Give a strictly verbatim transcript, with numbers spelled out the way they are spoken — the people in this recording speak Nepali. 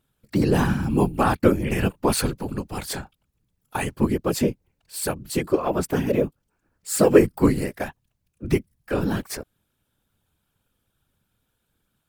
ती लामो बाटो हिँडेर पसल पुग्नुपर्छ। आइपुगेपछि सब्जीको अवस्था हेऱ्यो, सबै कुहिएका। दिक्क लाग्छ।